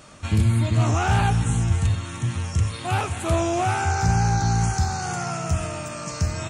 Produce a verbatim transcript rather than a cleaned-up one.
For the hearts of the world.